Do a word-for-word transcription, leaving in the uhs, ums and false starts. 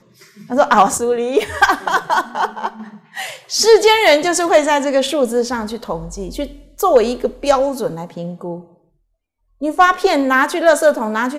他说奥苏里世间人就是会在这个数字上去统计，去作为一个标准来评估。你发片拿去垃圾桶拿去